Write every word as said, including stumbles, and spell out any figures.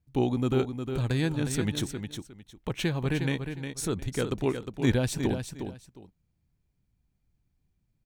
പോകുന്നത് തടയാൻ ഞാൻ ശ്രമിച്ചു, പക്ഷെ അവരെന്നെ ശ്രദ്ധിക്കാത്തപ്പോൾ നിരാശ തോന്നി.